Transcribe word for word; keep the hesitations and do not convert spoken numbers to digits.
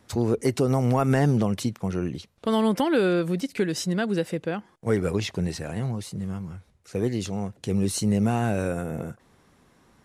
Je trouve étonnant moi-même dans le titre quand je le lis. Pendant longtemps, le... vous dites que le cinéma vous a fait peur ? Oui, bah oui, je connaissais rien moi, au cinéma. Moi. Vous savez, les gens qui aiment le cinéma... Euh...